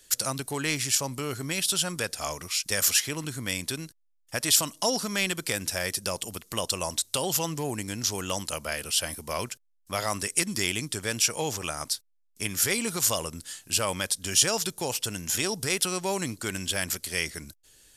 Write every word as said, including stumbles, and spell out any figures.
aan de colleges van burgemeesters en wethouders der verschillende gemeenten: het is van algemene bekendheid dat op het platteland tal van woningen voor landarbeiders zijn gebouwd, waaraan de indeling te wensen overlaat. In vele gevallen zou met dezelfde kosten een veel betere woning kunnen zijn verkregen.